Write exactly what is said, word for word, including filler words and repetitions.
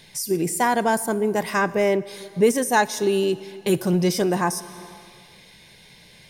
is really sad about something that happened. This is actually a condition that has